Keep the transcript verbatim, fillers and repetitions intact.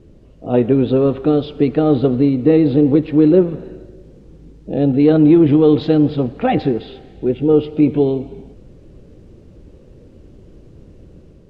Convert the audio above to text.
I do so, of course, because of the days in which we live and the unusual sense of crisis which most people